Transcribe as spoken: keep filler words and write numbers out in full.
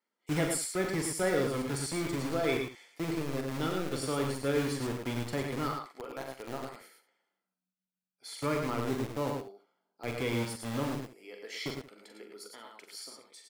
He had spread his sails and pursued his way, thinking that none besides those who had been taken up were left alive. Astride my wooden pole, I gazed longingly at the ship until it was out of sight.